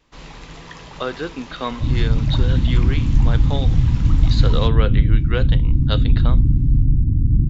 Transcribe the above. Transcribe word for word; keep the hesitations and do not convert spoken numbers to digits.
I didn't come here to have you read my poem, he said, already regretting having come.